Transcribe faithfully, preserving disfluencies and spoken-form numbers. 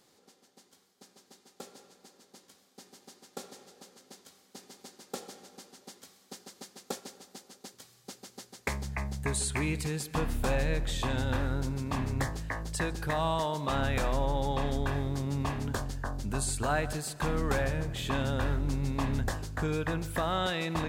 The sweetest perfection to call my own. The slightest correction couldn't finally